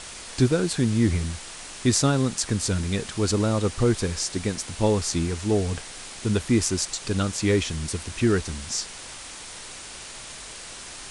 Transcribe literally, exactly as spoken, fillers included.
To those who knew him, his silence concerning it was a louder protest against the policy of Laud than the fiercest denunciations of the Puritans.